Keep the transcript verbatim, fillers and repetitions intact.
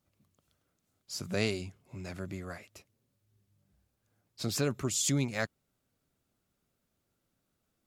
So they will never be right. So instead of pursuing